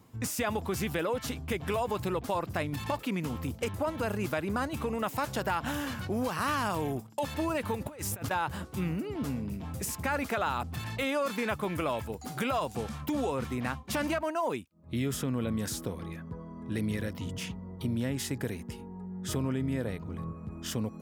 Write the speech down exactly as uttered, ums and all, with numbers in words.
Siamo così veloci che Glovo te lo porta in pochi minuti e quando arriva rimani con una faccia da wow! Oppure con questa da mmm! Scarica l'app e ordina con Glovo. Glovo, tu ordina, ci andiamo noi! Io sono la mia storia, le mie radici, i miei segreti, sono le mie regole, sono